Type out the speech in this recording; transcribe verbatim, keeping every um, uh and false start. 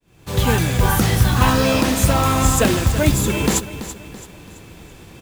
Celebrate Super